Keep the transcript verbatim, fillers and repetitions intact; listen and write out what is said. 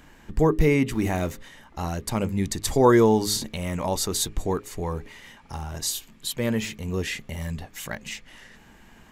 Support page, we have a ton of new tutorials and also support for uh, Spanish, English, and French.